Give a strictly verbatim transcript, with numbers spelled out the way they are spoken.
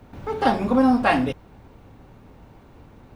ไม่แต่งมึงก็ไม่ต้องแต่งดิ